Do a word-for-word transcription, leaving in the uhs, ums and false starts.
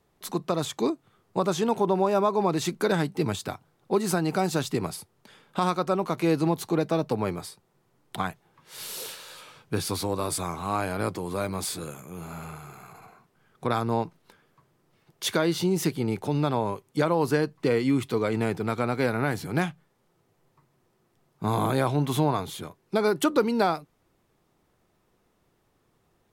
作ったらしく、私の子供や孫までしっかり入っていました。おじさんに感謝しています。母方の家系図も作れたらと思います。はい、ベストソーダーさん、はい、ありがとうございます。うん、これあの近い親戚にこんなのやろうぜっていう人がいないとなかなかやらないですよね。ああ、いや本当そうなんですよ。なんかちょっとみんな